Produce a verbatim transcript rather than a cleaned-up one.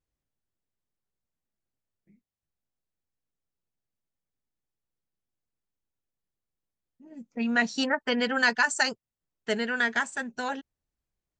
¿Te imaginas tener una casa, en- tener una casa en todos lados?